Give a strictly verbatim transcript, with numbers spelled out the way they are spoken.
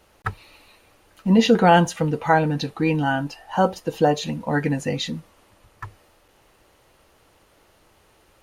Initial grants from the Parliament of Greenland helped the fledgling organisation.